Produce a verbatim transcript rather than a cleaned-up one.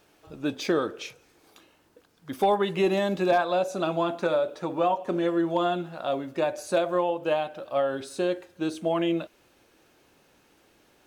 the church. Before we get into that lesson, I want to, to welcome everyone. Uh, we've got several that are sick this morning.